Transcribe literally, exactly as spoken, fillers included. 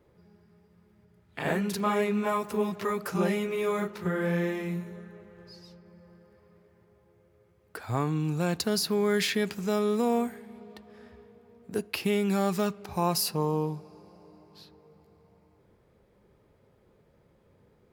and my mouth will proclaim your praise. Come, let us worship the Lord, the King of apostles.